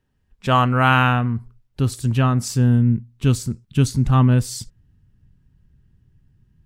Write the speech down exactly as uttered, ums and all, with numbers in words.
Jon Rahm, Dustin Johnson, Justin Justin Thomas.